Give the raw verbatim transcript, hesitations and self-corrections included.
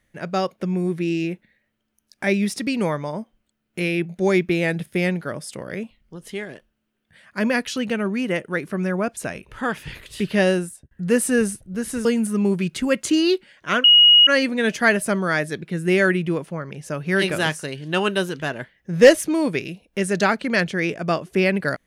about the movie I Used to Be Normal, a boy band fangirl story. Let's hear it. I'm actually going to read it right from their website. Perfect. Because this is this explains the movie to a T. I'm not even going to try to summarize it because they already do it for me. So here it exactly. goes. Exactly. No one does it better. This movie is a documentary about fangirl